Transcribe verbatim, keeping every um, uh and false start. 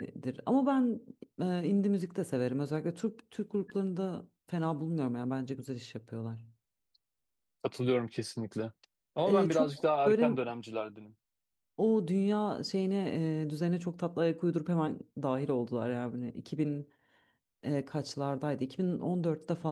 Ama ben e, indie müzik de severim. Özellikle Türk Türk gruplarını da fena bulmuyorum yani bence güzel iş yapıyorlar. Katılıyorum kesinlikle. Ama ben E, birazcık çok daha erken böyle dönemcilerdenim. o dünya şeyine e, düzene çok tatlı ayak uydurup hemen dahil oldular yani. iki bin e, kaçlardaydı? iki bin on dörtte